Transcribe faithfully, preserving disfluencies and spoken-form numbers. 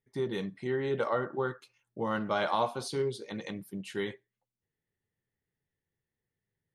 depicted in period artwork worn by officers and infantry.